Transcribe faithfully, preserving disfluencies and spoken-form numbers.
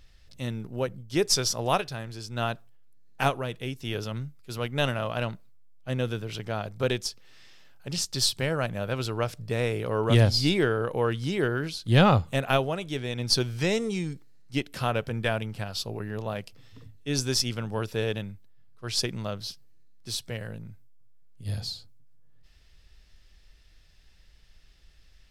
And what gets us a lot of times is not outright atheism, because we're like, no, no, no, I don't, I know that there's a God, but it's, I just despair right now. That was a rough day or a rough yes. year or years. Yeah. And I want to give in. And so then you get caught up in doubting castle where you're like, is this even worth it? And of course, Satan loves despair. And yes.